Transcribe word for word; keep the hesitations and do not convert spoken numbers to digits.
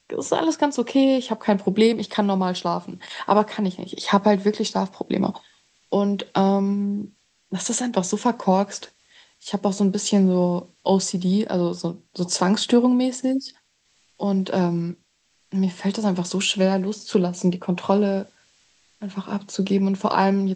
ist alles ganz okay, ich habe kein Problem, ich kann normal schlafen. Aber kann ich nicht. Ich habe halt wirklich Schlafprobleme. Und ähm, das ist einfach so verkorkst. Ich habe auch so ein bisschen so O C D, also so, so Zwangsstörung mäßig. Und ähm, mir fällt das einfach so schwer loszulassen, die Kontrolle einfach abzugeben. Und vor allem